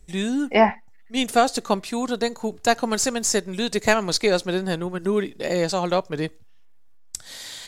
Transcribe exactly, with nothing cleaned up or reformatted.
lyde. Ja. Min første computer, den kunne, der kunne man simpelthen sætte en lyd. Det kan man måske også med den her nu, men nu er jeg så holdt op med det.